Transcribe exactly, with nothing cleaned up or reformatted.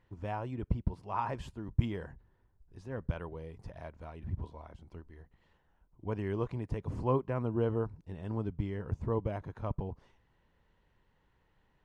value to people's lives through beer. Is there a better way to add value to people's lives than through beer? Whether you're looking to take a float down the river and end with a beer or throw back a couple,